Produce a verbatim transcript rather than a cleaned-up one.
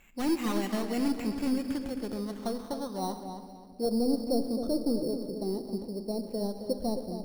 When, however, women continued to visit in the face of arrest, the administration quickly its advance into the venture of suppression.